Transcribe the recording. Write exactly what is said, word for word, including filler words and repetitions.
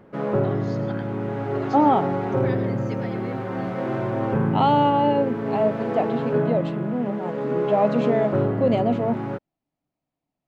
哦，是吗？哦，突然很喜欢游泳。啊，哎，我跟你讲，这是一个比较沉重的话题。你知道，就是过年的时候。